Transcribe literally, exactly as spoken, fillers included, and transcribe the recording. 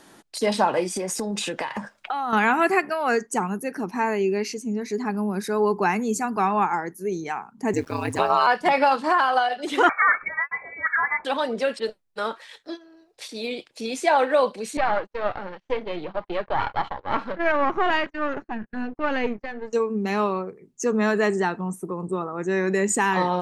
缺少了一些松弛感。嗯，然后他跟我讲的最可怕的一个事情就是，他跟我说我管你像管我儿子一样，他就跟我讲，哇，太可怕了！你之后你就只能嗯。皮皮笑肉不笑，就嗯，谢谢，以后别管了，好吗？对，我后来就很嗯，过了一阵子就没有就没有在这家公司工作了，我觉得有点吓人。哦